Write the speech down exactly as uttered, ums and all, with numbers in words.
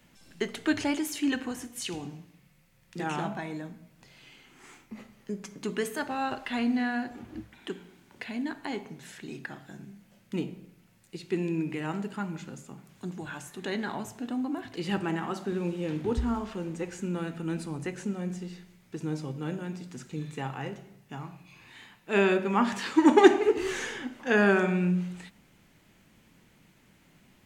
Du bekleidest viele Positionen ja. mittlerweile. Du bist aber keine, du, keine Altenpflegerin. Nee, ich bin gelernte Krankenschwester. Und wo hast du deine Ausbildung gemacht? Ich habe meine Ausbildung hier in Gotha von, von neunzehnhundertsechsundneunzig bis neunzehnhundertneunundneunzig, das klingt sehr alt, ja, äh, gemacht. ähm,